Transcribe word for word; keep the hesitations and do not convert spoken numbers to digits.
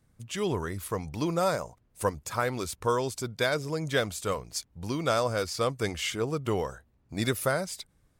Jewelry from Blue Nile. From timeless pearls to dazzling gemstones, Blue Nile has something she'll adore. Need it fast?